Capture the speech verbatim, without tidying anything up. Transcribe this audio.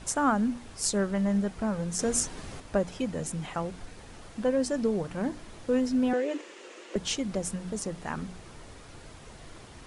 son serving in the provinces, but he doesn't help. There is a daughter who is married, but she doesn't visit them.